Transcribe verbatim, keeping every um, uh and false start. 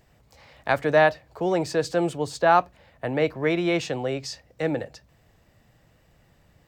After that, cooling systems will stop and make radiation leaks imminent.